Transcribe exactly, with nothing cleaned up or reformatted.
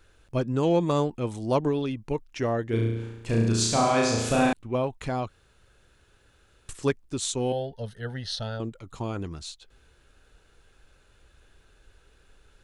but no amount of lubberly book jargon can disguise a fact well calculated to afflict the soul of every sound economist.